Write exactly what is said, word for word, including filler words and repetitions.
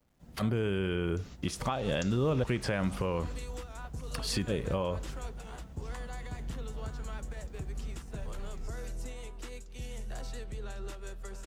kampe i streg af nederlag, fritager ham for sit dag, og